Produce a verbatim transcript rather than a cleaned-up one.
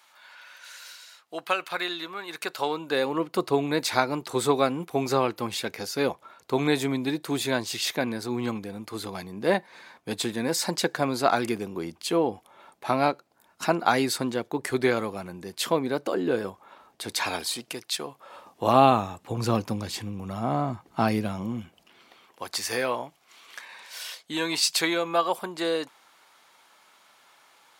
오팔팔일님은 이렇게 더운데 오늘부터 동네 작은 도서관 봉사활동 시작했어요. 동네 주민들이 두 시간씩 시간 내서 운영되는 도서관인데 며칠 전에 산책하면서 알게 된 거 있죠. 방학한 아이 손잡고 교대하러 가는데 처음이라 떨려요. 저 잘할 수 있겠죠. 와, 봉사활동 가시는구나. 아이랑. 멋지세요. 이영희 씨, 저희 엄마가 혼자